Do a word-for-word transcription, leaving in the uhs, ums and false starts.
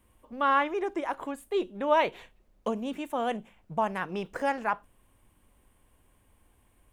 ไม้มีดนตรีอะคูสติกด้วยเออนี่พี่เฟิร์นบอลน่ะมีเพื่อนรับ